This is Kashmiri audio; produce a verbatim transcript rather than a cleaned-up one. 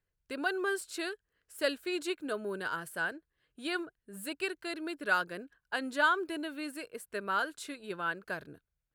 تِمَن منٛز چھِ سلفیجٕک نموٗنہٕ آسان یِم ذکر کٔرمٕتۍ راگن انجام دِنہٕ وِزِ استعمال چھِ یِوان کرنہٕ۔